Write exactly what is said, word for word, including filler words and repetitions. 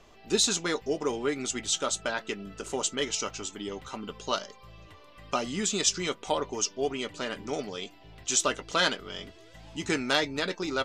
This is where orbital rings we discussed back in the Force Megastructures video come into play. By using a stream of particles orbiting a planet normally, just like a planet ring, you can magnetically levitate